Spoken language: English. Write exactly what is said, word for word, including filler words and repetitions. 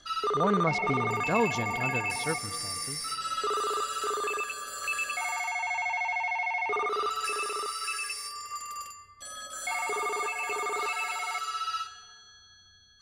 One must be indulgent under the circumstances.